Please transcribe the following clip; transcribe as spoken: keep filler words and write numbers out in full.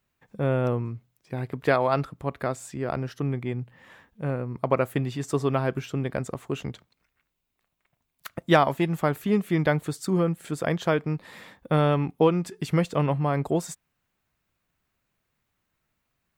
Ähm, ja, gibt ja auch andere Podcasts, die ja eine Stunde gehen. Ähm, aber da finde ich, ist doch so eine halbe Stunde ganz erfrischend. Ja, auf jeden Fall vielen, vielen Dank fürs Zuhören, fürs Einschalten. Ähm, und ich möchte auch nochmal ein großes